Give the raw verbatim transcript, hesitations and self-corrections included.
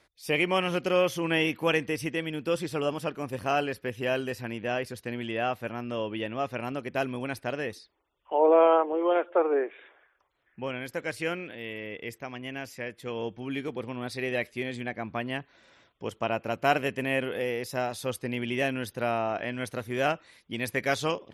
Seguimos nosotros una y cuarenta y siete minutos y saludamos al concejal especial de Sanidad y Sostenibilidad, Fernando Villanueva. Fernando, ¿qué tal? Muy buenas tardes. Hola, muy buenas tardes. Bueno, en esta ocasión, eh, esta mañana se ha hecho público pues bueno, una serie de acciones y una campaña pues para tratar de tener eh, esa sostenibilidad en nuestra en nuestra ciudad y en este caso